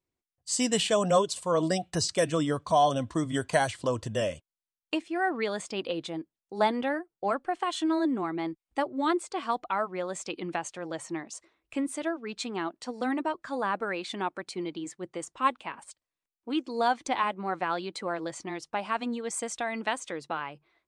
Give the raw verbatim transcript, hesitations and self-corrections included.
See the show notes for a link to schedule your call and improve your cash flow today. If you're a real estate agent, lender, or professional in Norman that wants to help our real estate investor listeners, consider reaching out to learn about collaboration opportunities with this podcast. We'd love to add more value to our listeners by having you assist our investors by